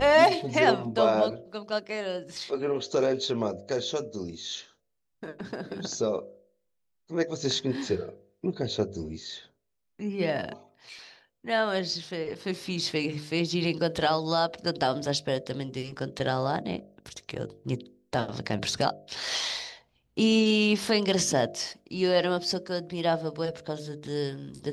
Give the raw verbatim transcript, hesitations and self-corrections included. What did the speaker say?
É, fazer é um tão bar, bom como qualquer outro. fazer um restaurante chamado Caixote de Lixo. E só, como é que vocês se conheceram? No Caixote de Lixo. Yeah. Não, mas foi, foi fixe, foi, foi giro encontrá-lo lá, porque não estávamos à espera também de encontrá-lo lá, né? Porque eu estava cá em Portugal. E foi engraçado. E eu era uma pessoa que eu admirava bué por causa de, de